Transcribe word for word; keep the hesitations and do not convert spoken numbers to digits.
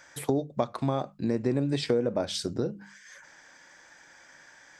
Soğuk bakma nedenim de şöyle başladı.